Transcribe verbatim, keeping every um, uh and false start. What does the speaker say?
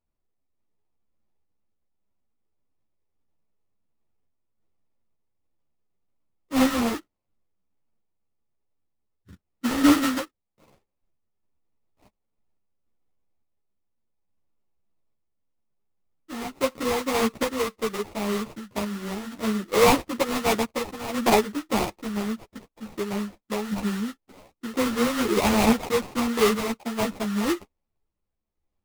Uhum. Nossa, que legal, eu queria poder sair assim também. Eu acho que também vai da personalidade do gato, né? Tipo, ser mais bonzinho. Inclusive, a expressão dele, ela conversa muito.